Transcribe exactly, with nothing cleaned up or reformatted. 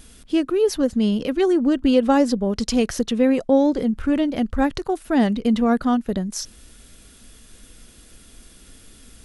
He agrees with me. It really would be advisable to take such a very old and prudent and practical friend into our confidence.